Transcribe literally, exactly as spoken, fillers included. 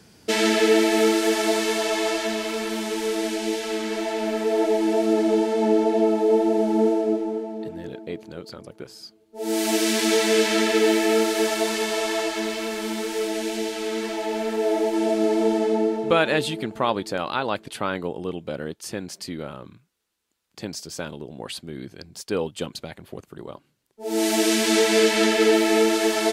And then an eighth note sounds like this. But as you can probably tell, I like the triangle a little better. It tends to um, tends to sound a little more smooth and still jumps back and forth pretty well.